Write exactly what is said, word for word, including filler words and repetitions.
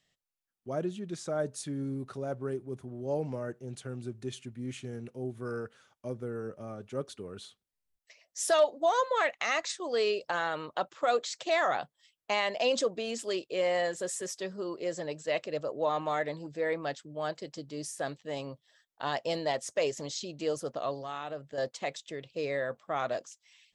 Why did you decide to collaborate with Walmart in terms of distribution over other uh, drugstores? So Walmart actually um, approached Cara, and Angel Beasley is a sister who is an executive at Walmart and who very much wanted to do something uh, in that space. I mean, she deals with a lot of the textured hair products.